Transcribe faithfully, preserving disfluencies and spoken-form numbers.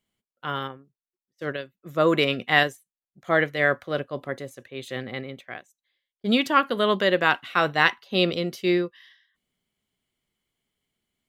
um, sort of voting as part of their political participation and interest. Can you talk a little bit about how that came into